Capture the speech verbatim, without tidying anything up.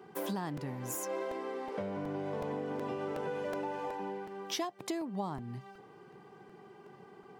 Flanders. Chapter one.